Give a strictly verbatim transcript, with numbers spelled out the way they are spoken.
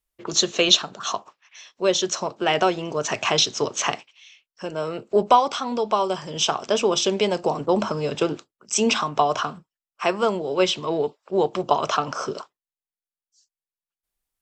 不是非常的好。我也是从来到英国才开始做菜，可能我煲汤都煲的很少，但是我身边的广东朋友就经常煲汤，还问我为什么我我不煲汤喝。